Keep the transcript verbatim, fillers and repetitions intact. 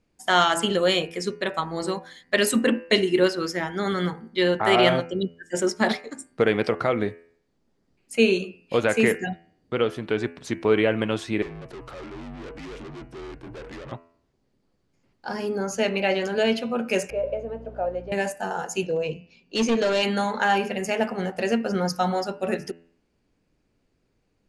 a Siloé, que es súper famoso, pero es súper peligroso, o sea, no, no, no, yo te diría no Ah, te metas a esos barrios. pero hay metro cable. Sí, O sea sí que, está. pero sí, entonces sí, sí podría al menos ir en metro cable y a verlo desde, desde arriba, ¿no? Ay, no sé, mira, yo no lo he hecho porque es que ese metrocable llega hasta Siloé. Y Siloé no, a diferencia de la Comuna trece, pues no es famoso por el